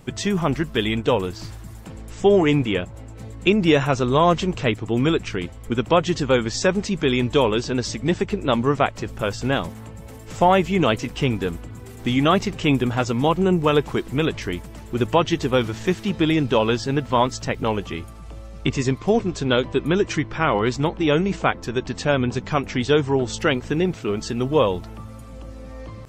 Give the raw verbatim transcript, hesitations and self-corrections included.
for two hundred billion dollars. four. India. India has a large and capable military, with a budget of over seventy billion dollars and a significant number of active personnel. five. United Kingdom. The United Kingdom has a modern and well-equipped military, with a budget of over fifty billion dollars and advanced technology. It is important to note that military power is not the only factor that determines a country's overall strength and influence in the world.